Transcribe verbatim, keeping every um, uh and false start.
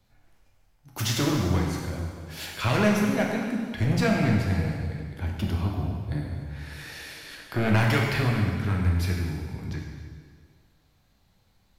구체적으로 뭐가 있을까요? 가을 냄새는 약간 그 된장 냄새 같기도 하고, 예. 그 낙엽 태우는 그런 냄새도 이제